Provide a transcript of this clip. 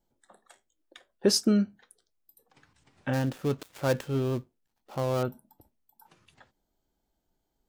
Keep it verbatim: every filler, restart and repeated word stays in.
piston and would try to power